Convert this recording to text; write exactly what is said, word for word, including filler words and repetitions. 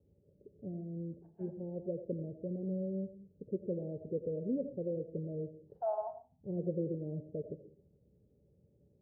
And you have like the muscle memory. It takes a while to get there. I think it's probably like the most oh. aggravating aspect of